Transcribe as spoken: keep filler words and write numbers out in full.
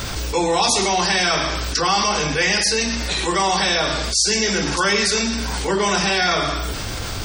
But we're also going to have drama and dancing. We're going to have singing and praising. We're going to have